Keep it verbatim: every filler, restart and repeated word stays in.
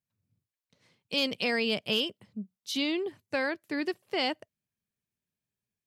In Area eight, June third through the fifth,